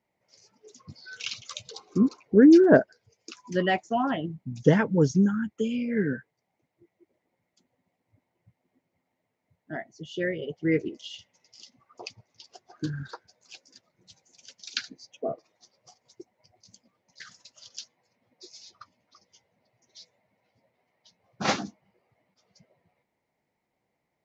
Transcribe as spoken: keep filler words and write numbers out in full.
Hmm? Where are you at? The next line. That was not there. All right, so Sherry A, three of each. It's twelve.